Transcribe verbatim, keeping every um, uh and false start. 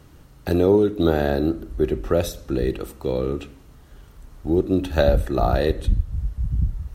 An old man with a breastplate of gold wouldn't have lied